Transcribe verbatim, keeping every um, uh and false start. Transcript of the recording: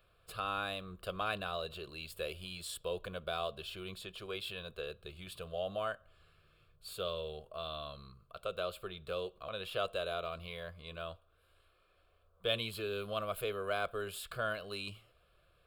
time, to my knowledge at least, that he's spoken about the shooting situation at the, the Houston Walmart. So um, I thought that was pretty dope. I wanted to shout that out on here, you know. Benny's uh, one of my favorite rappers currently.